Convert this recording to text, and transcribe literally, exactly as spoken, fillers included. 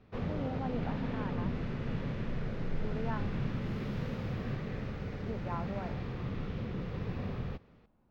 พรุ่งนี้วันหยุดราชการนะรู้หรือยังหยุดยาวด้วย